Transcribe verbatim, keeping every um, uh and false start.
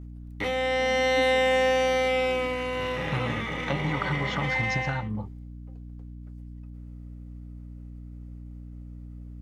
哎，你有看过《双城之战》吗？